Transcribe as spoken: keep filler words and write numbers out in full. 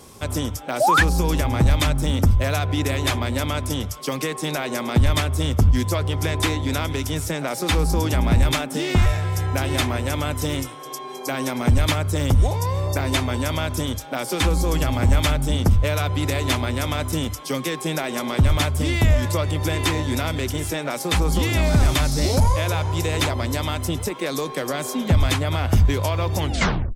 La so so so yama yama thing. Ella be there yama yama thing. Junketing la yama yama thing. You talking plenty, you not making sense. La so so so yama yama thing. Da yama yama thing. Da yama yama thing. Da yama yama thing. La so so so yama yama thing. Ella be there yama yama thing. Junketing la yama yama thing. You talking plenty, you not making sense. La so so so yama yama thing. Ella be there yama yama thing. Take a look around, see yama yama. The other country.